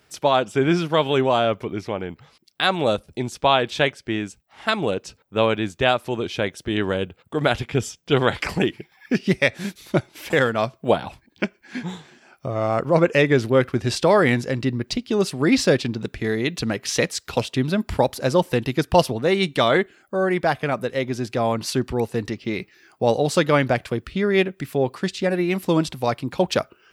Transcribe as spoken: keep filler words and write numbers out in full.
inspired, so this is probably why I put this one in. Amleth inspired Shakespeare's Hamlet, though it is doubtful that Shakespeare read Grammaticus directly. Yeah, fair enough. Wow. Uh, Robert Eggers worked with historians and did meticulous research into the period to make sets, costumes, and props as authentic as possible. There you go. Already backing up that Eggers is going super authentic here, while also going back to a period before Christianity influenced Viking culture.